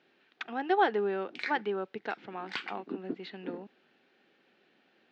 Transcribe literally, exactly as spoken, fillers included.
I wonder what they will what they will pick up from our our conversation though